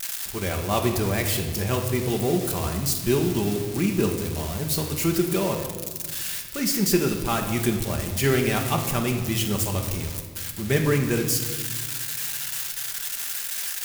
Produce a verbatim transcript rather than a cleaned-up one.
Put our love into action to help people of all kinds build or rebuild their lives on the truth of God. Please consider the part you can play during our upcoming Vision-a-thon appeal, remembering that it's